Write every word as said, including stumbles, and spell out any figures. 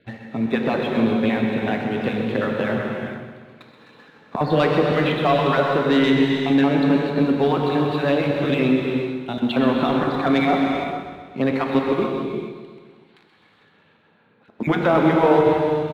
Um, get that to the bands, and that can be taken care of there. Also, like to point you to all the rest of the announcements in the bulletin today, including um, general conference coming up in a couple of weeks. With that, we will